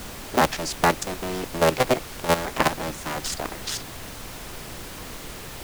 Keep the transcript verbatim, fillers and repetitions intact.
retrospectively rated it four out of five stars.